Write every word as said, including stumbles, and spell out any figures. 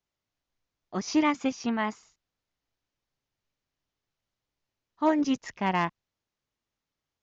お知らせします。本日から